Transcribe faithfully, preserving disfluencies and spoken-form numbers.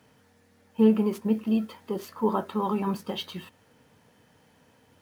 Hilgen ist Mitglied des Kuratoriums der Stiftung.